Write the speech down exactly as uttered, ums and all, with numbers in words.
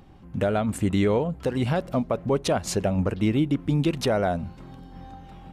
Dalam video, terlihat empat bocah sedang berdiri di pinggir jalan.